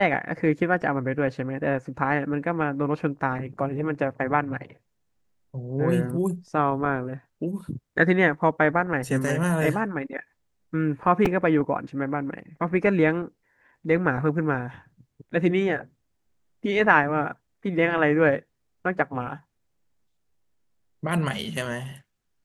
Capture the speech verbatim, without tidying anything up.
กอะก็คือคิดว่าจะเอามันไปด้วยใช่ไหมแต่สุดท้ายอะมันก็มาโดนรถชนตายก่อนที่มันจะไปบ้านใหม่โอ้เออยอุ้ยเศร้ามากเลยอุ้ยแล้วทีเนี้ยพอไปบ้านใหม่เสียใจใช่ไหมไอ้มากเลยบ้านใหม่เนี่ยอืมพ่อพี่ก็ไปอยู่ก่อนใช่ไหมบ้านใหม่พ่อพี่ก็เลี้ยงเลี้ยงหมาเพิ่มขึ้นมาแล้วทีนี้อ่ะพี่ก็ถ่ายว่าพี่เลี้ยงอะไรด้วยนอกจากหมาบ้านใหม่ใช่ไหม